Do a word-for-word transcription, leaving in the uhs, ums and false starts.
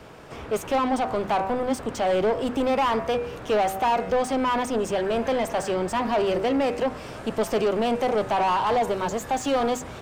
es que vamos a contar con un escuchadero itinerante que va a estar dos semanas inicialmente en la estación San Javier del metro y posteriormente rotará a las demás estaciones